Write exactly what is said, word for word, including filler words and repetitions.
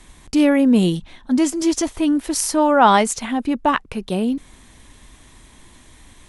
Dearie me, and isn't it a thing for sore eyes to have you back again?